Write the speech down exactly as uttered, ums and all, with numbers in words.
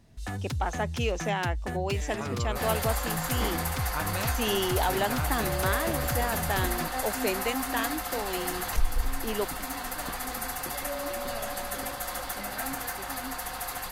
¿Qué pasa aquí? O sea, ¿cómo voy a estar escuchando Allora, algo así a me si si hablan tan mal, o sea, tan ofenden tanto y y lo